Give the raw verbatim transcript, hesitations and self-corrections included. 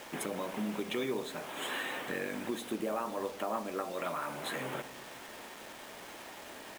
insomma comunque gioiosa, eh, in cui studiavamo, lottavamo e lavoravamo sempre.